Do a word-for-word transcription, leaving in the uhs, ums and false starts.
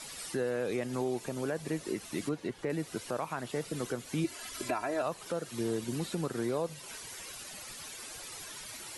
يعني انه كان ولاد رزق الجزء الثالث الصراحه انا شايف انه كان فيه دعايه اكتر لموسم الرياض